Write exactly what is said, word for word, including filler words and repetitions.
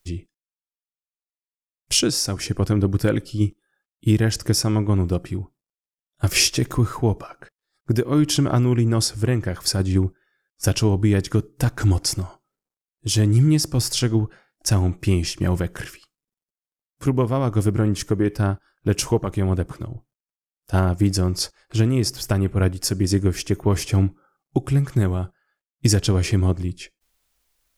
Przyssał się potem do butelki i resztkę samogonu dopił. A wściekły chłopak, gdy ojczym Anuli nos w rękach wsadził, zaczął obijać go tak mocno, że nim nie spostrzegł, całą pięść miał we krwi. Próbowała go wybronić kobieta, lecz chłopak ją odepchnął. Ta, widząc, że nie jest w stanie poradzić sobie z jego wściekłością, uklęknęła i zaczęła się modlić.